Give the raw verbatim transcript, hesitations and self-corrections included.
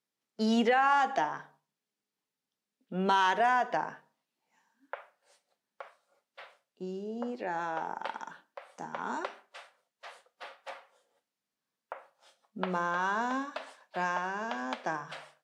일하다, 말하다, 일하다, 말하다.